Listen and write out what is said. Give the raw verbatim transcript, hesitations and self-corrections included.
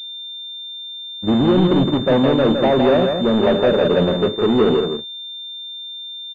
Vivien principalment a Itàlia i Anglaterra durant aquest període.